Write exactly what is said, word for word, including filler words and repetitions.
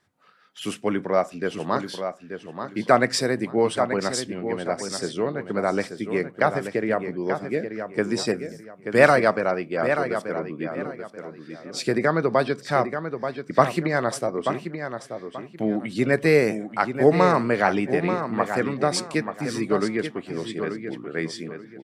στους πολυπρωταθλητές ο Μαξ. Ήταν εξαιρετικός από ένα σημείο και μετά στη σεζόν. Εκμεταλλεύτηκε κάθε ευκαιρία που του δόθηκε και δίσε πέρα για πέρα δικιά. Σχετικά με το budget cap, υπάρχει μια αναστάτωση που γίνεται ακόμα μεγαλύτερη μαθαίνοντας και τις δικαιολογίες που έχει δώσει η Red Bull Racing